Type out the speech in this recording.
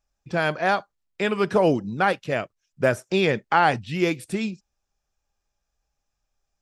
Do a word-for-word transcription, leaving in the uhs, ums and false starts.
Time app, enter the code NIGHTCAP. That's N I G H T